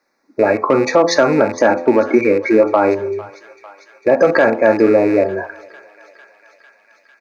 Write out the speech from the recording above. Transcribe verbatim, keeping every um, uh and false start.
หลายคนชอกช้ำหลังจากอุบัติเหตุเรือใบนี้และต้องการการดูแลอย่างหนัก